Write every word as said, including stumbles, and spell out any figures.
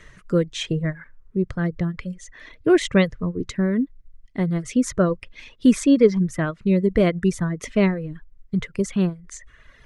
Good cheer, replied Dantes. Your strength will return. And as he spoke, he seated himself near the bed beside Faria, and took his hands.